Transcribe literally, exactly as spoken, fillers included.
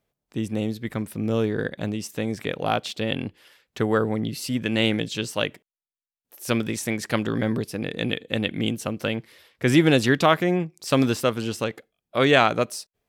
these names become familiar and these things get latched in to where when you see the name, it's just like some of these things come to remembrance and it, and it, and it means something. Because even as you're talking, some of the stuff is just like, oh yeah, that's